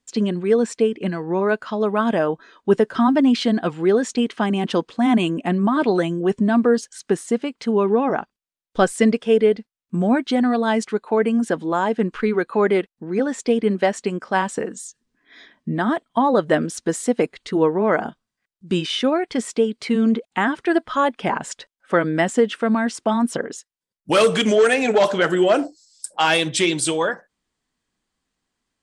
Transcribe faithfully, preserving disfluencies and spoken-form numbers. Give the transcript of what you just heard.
investing in real estate in Aurora, Colorado, with a combination of real estate financial planning and modeling with numbers specific to Aurora, plus syndicated, more generalized recordings of live and pre-recorded real estate investing classes. Not all of them specific to Aurora. Be sure to stay tuned after the podcast for a message from our sponsors. Well, good morning and welcome, everyone. I am James Orr.